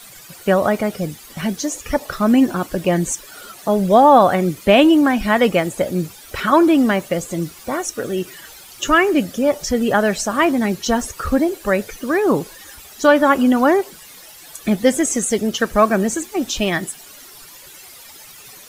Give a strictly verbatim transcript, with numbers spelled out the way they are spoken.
I felt like I could, had just kept coming up against a wall and banging my head against it and pounding my fist and desperately trying to get to the other side, and I just couldn't break through. So I thought, you know what? If this is his signature program, this is my chance.